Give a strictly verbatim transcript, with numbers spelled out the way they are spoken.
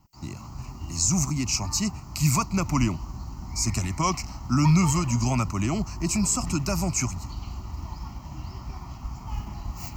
Les ouvriers de chantier qui votent Napoléon. C'est qu'à l'époque, le neveu du grand Napoléon est une sorte d'aventurier.